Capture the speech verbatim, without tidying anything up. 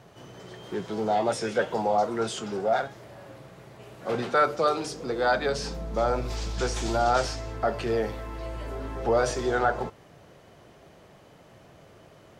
Y pues nada más es de acomodarlo en su lugar. Ahorita todas mis plegarias van destinadas a que pueda seguir en la